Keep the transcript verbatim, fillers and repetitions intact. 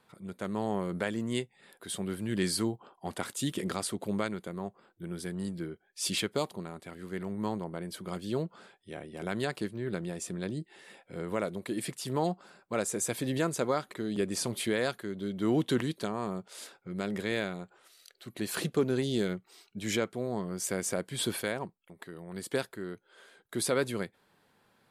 notamment euh, baleiniers, que sont devenus les eaux antarctiques, grâce au combat notamment de nos amis de Sea Shepherd, qu'on a interviewé longuement dans Baleines sous gravillon. Il y a, il y a Lamia qui est venue, Lamia Essemlali. Euh, voilà, donc effectivement, voilà, ça, ça fait du bien de savoir qu'il y a des sanctuaires, que de, de haute lutte, hein, euh, malgré euh, toutes les friponneries euh, du Japon, euh, ça, ça a pu se faire. Donc euh, on espère que, que ça va durer.